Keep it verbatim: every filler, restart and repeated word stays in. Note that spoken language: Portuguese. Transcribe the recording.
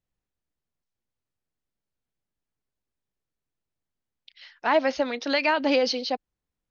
Ai, vai ser muito legal. Daí a gente